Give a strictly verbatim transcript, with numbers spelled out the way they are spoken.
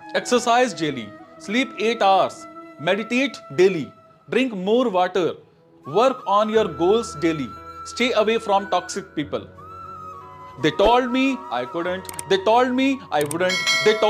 Exercise daily. Sleep eight hours. Meditate daily. Drink more water. Work on your goals daily. Stay away from toxic people. They told me I couldn't. They told me I wouldn't. They told